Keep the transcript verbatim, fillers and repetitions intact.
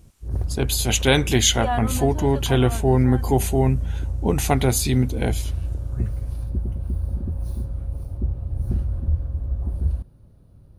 Selbstverständlich schreibt man Foto, Telefon, Mikrofon und Fantasie mit F.